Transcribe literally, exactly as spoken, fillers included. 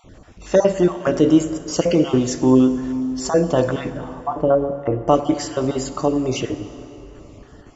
Fairfield Methodist Secondary School, Santa Gregg Hotel and Public Service Commission.